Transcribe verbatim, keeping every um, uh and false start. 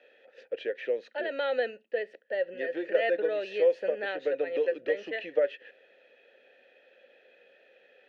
Znaczy jak Śląsk... Ale mamy, to jest pewne, nie wygra srebro tego jest nasze, będą do, doszukiwać